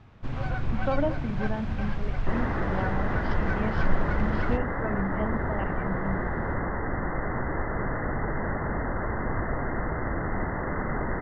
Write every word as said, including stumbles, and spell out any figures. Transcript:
Sus obras figuran en colecciones privadas y museos provinciales de la Argentina.